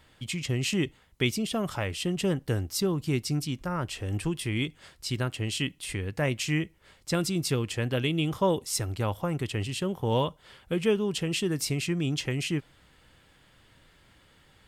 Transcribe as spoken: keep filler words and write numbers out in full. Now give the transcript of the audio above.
宜居城市北京、上海、深圳等就业经济大城出局，其他城市取而代之。将近九成的零零后想要换一个城市生活，而热度城市的前十名城市